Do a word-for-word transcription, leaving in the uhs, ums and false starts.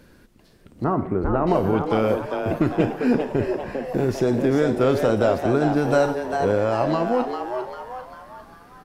N-am plâns, n-am avut uh, sentimentul ăsta de a plânge, dar uh, am avut